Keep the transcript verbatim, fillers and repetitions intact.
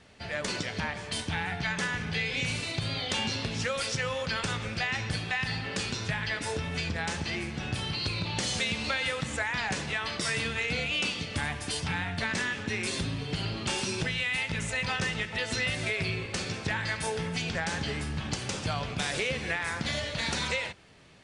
That was your I, I, I, day. Show, show, now I'm back to back. Jaga Movina day. Big for your size, young for your age. I, I, I, day. Free and you're single and you're disengaged. Jaga Movina day. Talking my head now.